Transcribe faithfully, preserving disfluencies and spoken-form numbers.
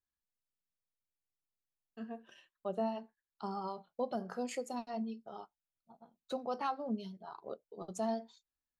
我在呃，我本科是在那个呃中国大陆念的，我我在